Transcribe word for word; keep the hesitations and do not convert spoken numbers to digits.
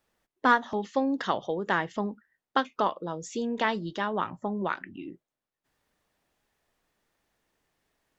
八號風球好大風，北角流仙街依家橫風橫雨